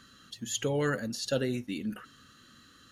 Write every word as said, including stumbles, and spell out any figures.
to store and study the increasing